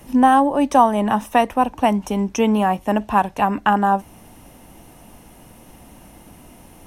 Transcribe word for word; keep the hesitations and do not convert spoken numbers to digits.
Naw oedolyn a phedwar plentyn driniaeth yn y parc am anaf.